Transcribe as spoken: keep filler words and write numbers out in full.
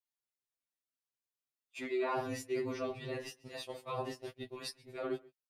Julia Harris est aujourd'hui la destination phare des circuits touristiques vers le sud.